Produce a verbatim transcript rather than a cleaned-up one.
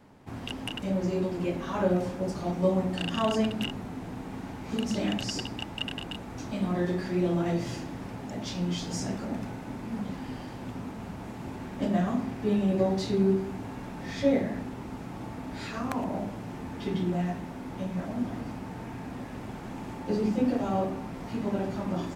and was able to get out of what's called low-income housing, food stamps, in order to create a life that changed the cycle. And now, being able to share how to do that in your own life. As we think about people that have come